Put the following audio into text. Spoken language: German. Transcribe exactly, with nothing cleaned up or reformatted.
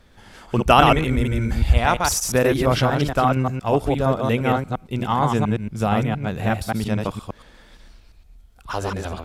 Und dann im, im, im Herbst werde ich wahrscheinlich dann auch wieder länger in Asien sein, weil Herbst für mich einfach... Asien ist einfach